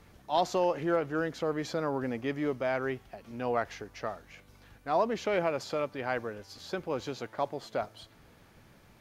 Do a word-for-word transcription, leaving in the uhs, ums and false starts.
Also, here at Veurink Service Center, we're going to give you a battery at no extra charge. Now let me show you how to set up the hybrid. It's as simple as just a couple steps.